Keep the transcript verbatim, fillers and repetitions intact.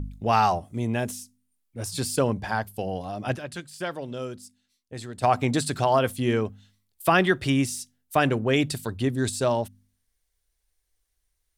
Wow. I mean, that's that's just so impactful. Um, I, I took several notes as you were talking, just to call out a few. Find your peace. Find a way to forgive yourself.